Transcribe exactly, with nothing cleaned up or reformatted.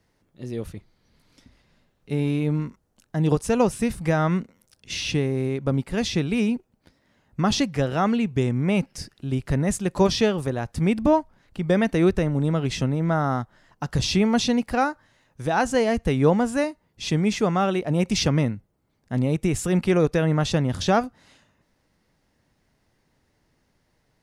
איזה יופי. אני רוצה להוסיף גם שבמקרה שלי, מה שגרם לי באמת להיכנס לכושר ולהתמיד בו, כי באמת היו את האימונים הראשונים הקשים, מה שנקרא, ואז היה את היום הזה שמישהו אמר לי, אני הייתי שמן, אני הייתי עשרים קילו יותר ממה שאני עכשיו,